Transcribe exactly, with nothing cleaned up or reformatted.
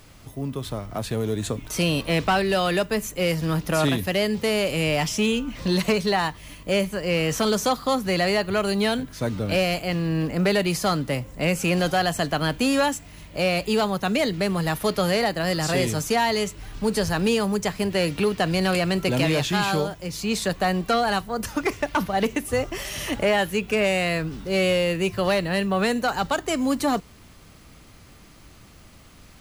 juntos a, hacia Belo Horizonte. Sí, eh, Pablo López es nuestro sí. referente eh, allí, es la, es, eh, son los ojos de la vida color de Unión eh, en, en Belo Horizonte, eh, siguiendo todas las alternativas. Eh, íbamos también, vemos las fotos de él a través de las sí. redes sociales, muchos amigos, mucha gente del club también, obviamente, la que ha viajado. Gillo. Gillo está en todas las fotos que aparece, eh, así que eh, dijo, bueno, es el momento. Aparte, muchos